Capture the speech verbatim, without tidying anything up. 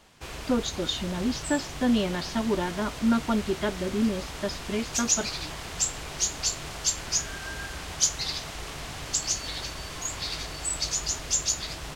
Tots dos finalistes tenien assegurada una quantitat de diners després del partit.